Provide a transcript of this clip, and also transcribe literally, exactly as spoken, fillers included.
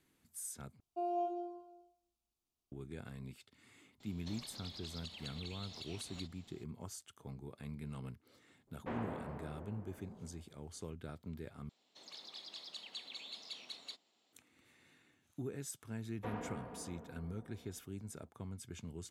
hat geeinigt. Die Miliz hatte seit Januar große Gebiete im Ostkongo eingenommen. Nach UNO-Angaben befinden sich auch Soldaten der Armee. U S-Präsident Trump sieht ein mögliches Friedensabkommen zwischen Russland